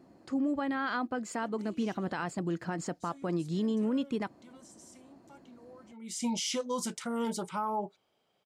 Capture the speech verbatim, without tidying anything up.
Tumuba na ang pagsabog ng pinakamataas na bulkan sa Papua New Guinea, ngunit tinak... We've seen shitloads of times of how